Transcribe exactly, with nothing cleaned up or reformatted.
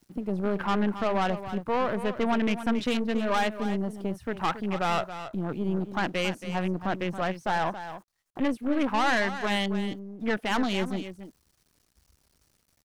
I think is really common for a lot of people, is that they want to make some change in their life, and in this case we're talking about, you know, eating plant-based and having a plant-based lifestyle. And it's really hard when your family isn't